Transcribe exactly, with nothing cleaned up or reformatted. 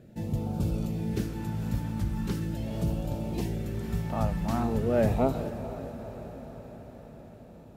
About a mile away, huh?